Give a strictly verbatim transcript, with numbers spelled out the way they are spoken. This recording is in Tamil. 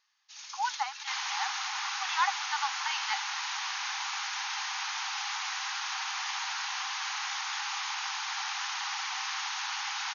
ஸ்கூல் லைப்ரரியில சரியான புத்தகம் கூட இல்லை.